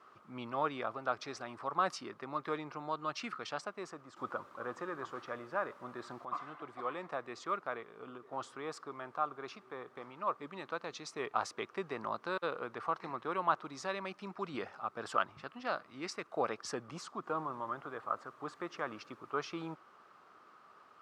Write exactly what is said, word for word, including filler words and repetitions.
minorii având acces la informație, de multe ori într-un mod nociv, că și asta trebuie să discutăm. Rețele de socializare, unde sunt conținuturi violente adeseori, care îl construiesc mental greșit pe, pe minor. Ei bine, toate aceste aspecte denotă de foarte multe ori o maturizare mai timpurie a persoanei. Și atunci este corect să discutăm în momentul de față cu specialiștii, cu toți cei